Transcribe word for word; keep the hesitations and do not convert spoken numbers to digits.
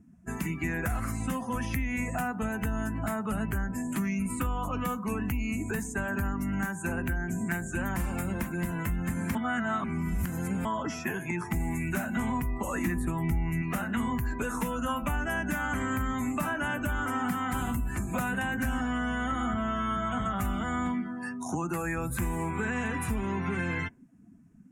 دیگه رقص و خوشی ابدن ابدن تو این سالا گلی به سرم نزدن نزدن منم عاشقی خوندن و پای تو موندن و به خدا بلدم بلدم بلدم خدایا توبه توبه